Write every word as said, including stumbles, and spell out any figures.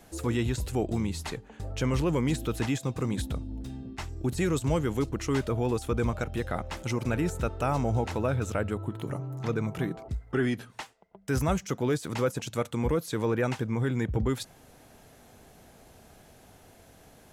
своє єство у місті. Чи, можливо, місто – це дійсно про місто? У цій розмові ви почуєте голос Вадима Карп'яка, журналіста та мого колеги з Радіо Культура. Вадиме, привіт. Привіт. Ти знав, що колись в двадцять четвертому році Валеріан Підмогильний побився